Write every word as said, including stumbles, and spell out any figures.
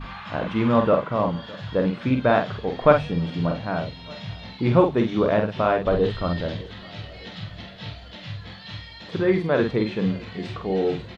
at gmail dot com with any feedback or questions you might have. We hope that you were edified by this content. Today's meditation is called